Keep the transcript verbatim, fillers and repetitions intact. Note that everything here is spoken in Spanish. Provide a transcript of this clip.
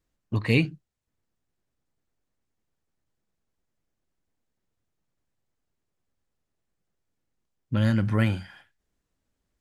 Ok, Banana Brain.